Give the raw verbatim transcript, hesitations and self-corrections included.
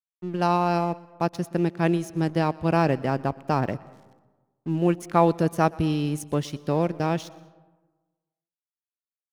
la aceste mecanisme de apărare, de adaptare. Mulți caută țapii spășitori, da?